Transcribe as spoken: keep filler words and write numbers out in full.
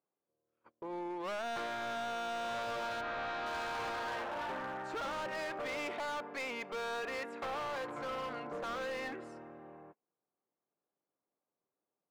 Oh, I try to be happy, but it's hard sometimes.